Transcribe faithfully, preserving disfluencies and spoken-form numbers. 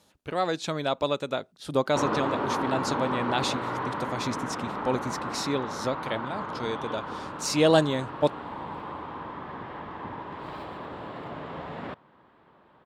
Prvá vec, čo mi napadla, teda sú dokázateľné už financovanie našich týchto fašistických politických síl z Kremľa, čo je teda cielenie pod